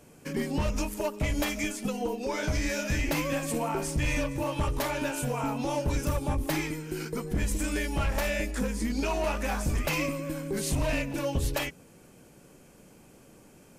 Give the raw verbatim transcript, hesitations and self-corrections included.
These motherfucking niggas know I'm worthy of the heat. That's why I stay up on my grind, that's why I'm always on my feet. The pistol in my hand, cause you know I got to eat. The swag don't stay.